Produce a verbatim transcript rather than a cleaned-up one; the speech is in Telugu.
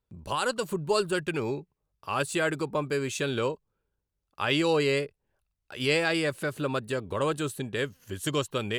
భారత ఫుట్బాల్ జట్టును ఆసియాడ్కు పంపే విషయంలో ఐఓఏ, ఏఐఎఫ్ఎఫ్ల మధ్య గొడవ చూస్తుంటే విసుగొస్తోంది.